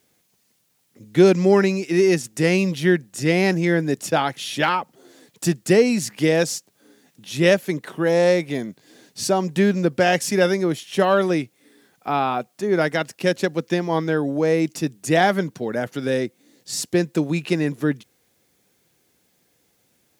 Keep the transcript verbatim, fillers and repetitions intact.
Good morning. It is Danger Dan here in the Talk Shop. Today's guest, Jeff and Craig and some dude in the backseat. I think it was Charlie. Uh, dude, I got to catch up with them on their way to Davenport after they spent the weekend in Virginia.